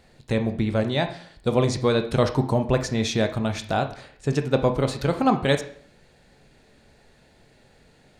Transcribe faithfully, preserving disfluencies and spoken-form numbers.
tému bývania. Dovolím si povedať trošku komplexnejšie ako náš štát. Chcete teda poprosiť, trochu nám pred...